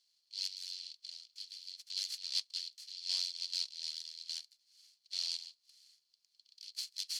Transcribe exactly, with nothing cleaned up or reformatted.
when you uh, do the installation or upgrade to Lion or Lion or your Mac. Um, it's, it's